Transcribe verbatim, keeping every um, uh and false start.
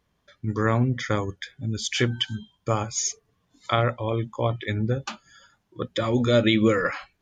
Brown trout and striped bass are all caught in the Watauga River.